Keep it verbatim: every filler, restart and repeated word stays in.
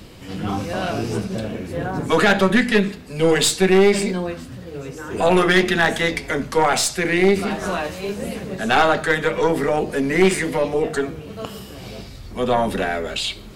We gaan tot ook in het Nooisterregen. Alle weken heb ik een Koasterregen. En daar kun je er overal een negen van maken, wat dan een vrouw was.